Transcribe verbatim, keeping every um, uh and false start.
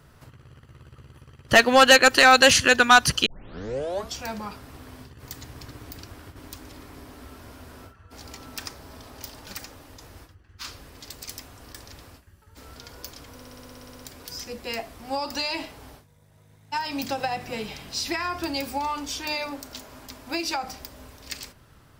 Tego młodego to ja odeślę do matki. Trzeba. Sypie. Młody. Daj mi to lepiej. Światło nie włączył. Wysiadł.